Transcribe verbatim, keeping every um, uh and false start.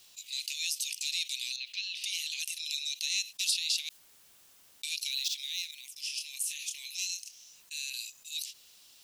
معناتها ويصدر قريبا على الأقل فيه العديد من المعطيات برشا إشاعات الواقع الاجتماعية ما نعرفوش شنو الصحيح شنو الغلط.